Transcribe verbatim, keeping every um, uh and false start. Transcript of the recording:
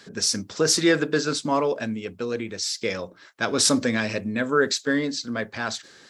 the simplicity of the business model and the ability to scale. That was something I had never experienced in my past